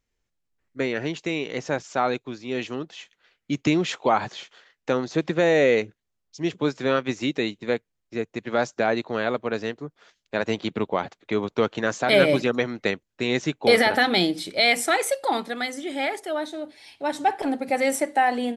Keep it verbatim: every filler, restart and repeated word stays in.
Bem, a gente tem essa sala e cozinha juntos e tem os quartos. Então, se eu tiver, se minha esposa tiver uma visita e tiver quiser ter privacidade com ela, por exemplo, ela tem que ir para o quarto, porque eu estou aqui na sala e na cozinha É. ao mesmo tempo. Tem esse contra. Exatamente. É só esse contra, mas de resto eu acho, eu acho bacana, porque às vezes você tá ali